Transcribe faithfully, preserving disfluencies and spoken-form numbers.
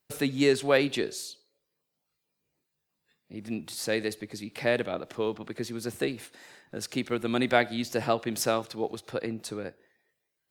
the year's wages. He didn't say this because he cared about the poor, but because he was a thief. As keeper of the money bag, he used to help himself to what was put into it.